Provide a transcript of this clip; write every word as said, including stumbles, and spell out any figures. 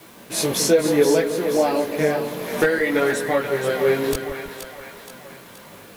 Some seventy electric Wildcat, very nice parking lot wind.